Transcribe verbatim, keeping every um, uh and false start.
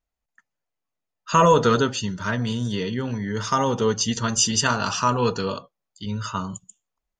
哈洛德的品牌名也用于哈洛德集团旗下的哈洛德银行。